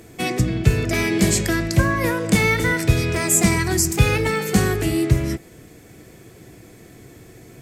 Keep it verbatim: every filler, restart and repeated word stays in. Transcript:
Denn ich Gott treu und gerecht, dass er ist fehlerfrei.